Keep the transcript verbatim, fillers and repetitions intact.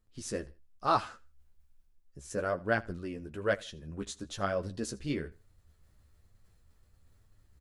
He said, "Ah!" and set out rapidly in the direction in which the child had disappeared.